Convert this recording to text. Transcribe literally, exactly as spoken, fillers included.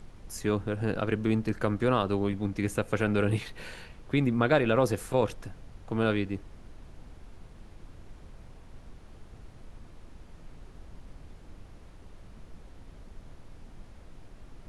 Lazio, eh, avrebbe vinto il campionato con i punti che sta facendo Ranieri. Quindi magari la rosa è forte, come la vedi?